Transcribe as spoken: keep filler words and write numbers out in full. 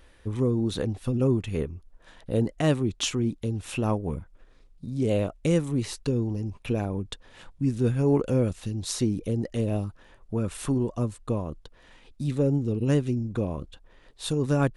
rose and followed him, and every tree and flower, yea, every stone and cloud, with the whole earth and sea and air, were full of God, even the living God, so that